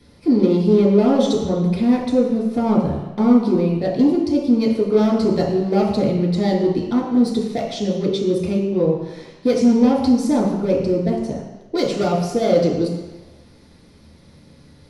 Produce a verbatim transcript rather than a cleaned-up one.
Secondly, he enlarged upon the character of her father, arguing that even taking it for granted that he loved her in return with the utmost affection of which he was capable, yet he loved himself a great deal better, which Ralph said it was